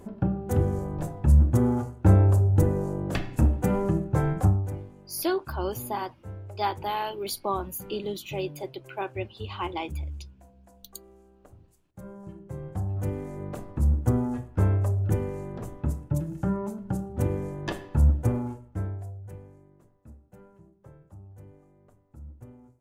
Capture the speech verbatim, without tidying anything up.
Sokal said that the response illustrated the problem he highlighted.